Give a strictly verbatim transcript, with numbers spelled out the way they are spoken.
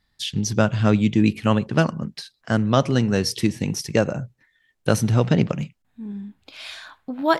questions about how you do economic development, and muddling those two things together doesn't help anybody. Mm. What